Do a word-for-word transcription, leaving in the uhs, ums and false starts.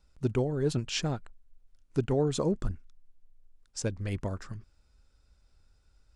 "The door isn't shut. The door's open," said May Bartram.